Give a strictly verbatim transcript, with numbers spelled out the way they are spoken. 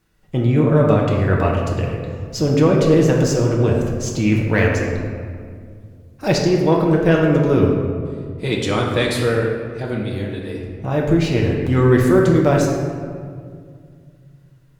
And you are about to hear about it today. So enjoy today's episode with Steve Ramsey. Hi Steve, welcome to Paddling the Blue. Hey John, thanks for having me here today. I appreciate it. You were referred to me by...